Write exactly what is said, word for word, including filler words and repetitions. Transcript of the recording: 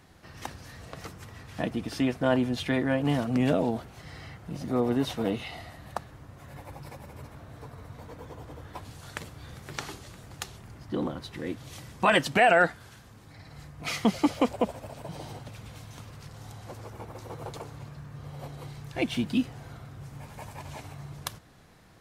In fact, you can see it's not even straight right now. No, it needs to go over this way. Still not straight, but it's better. Hi, Cheeky.